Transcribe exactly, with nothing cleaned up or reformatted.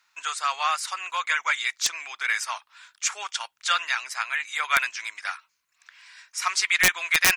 조사와 선거 결과 예측 모델에서 초접전 양상을 이어가는 중입니다. 삼십일 일 공개된